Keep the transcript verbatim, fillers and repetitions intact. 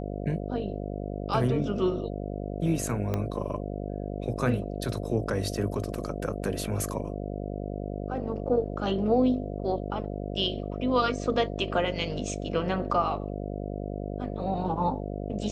はい。あ、あの、どうぞゆいどうぞ。ゆいさんはなんか、他にはい。ちょっと後悔してることとかってあったりしますか？他の後悔もう一個あって、これは育ってからなんですけど、なんか、あのー